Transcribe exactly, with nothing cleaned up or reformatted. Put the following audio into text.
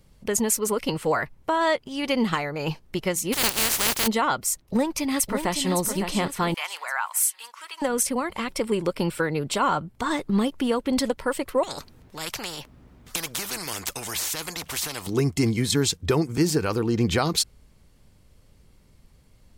business was looking for. But you didn't hire me because you didn't use LinkedIn Jobs. LinkedIn has professionals, LinkedIn has professionals you can't find anywhere else, including those who aren't actively looking for a new job, but might be open to the perfect role, like me. In a given month, over seventy percent of LinkedIn users don't visit other leading job sites.